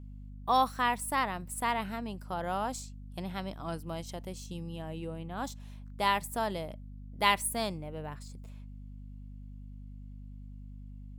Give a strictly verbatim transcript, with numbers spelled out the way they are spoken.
آخر سرم سر همین کاراش، یعنی همین آزمایشات شیمیایی و ایناش، در سال در سن ببخشید